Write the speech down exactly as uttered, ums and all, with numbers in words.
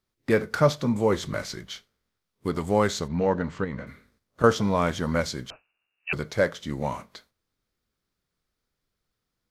Get a custom voice message with the voice of Morgan Freeman. Personalize your message with the text you want.